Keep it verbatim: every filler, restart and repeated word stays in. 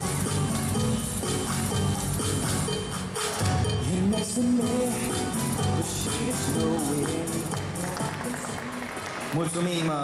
Here next to me, the sheet is snowing. Molto minima.